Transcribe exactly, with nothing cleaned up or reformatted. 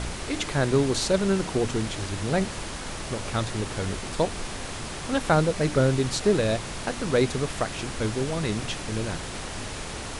Each candle was seven and a quarter inches in length, not counting the cone at the top, and I found that they burned in still air at the rate of a fraction over one inch in an hour.